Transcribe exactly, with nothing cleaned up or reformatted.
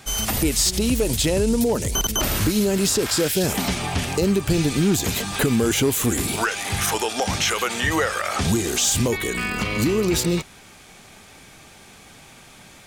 It's Steve and Jen in the morning. B ninety-six F M. Independent music, commercial free. Ready for the launch of a new era. We're smoking. You're listening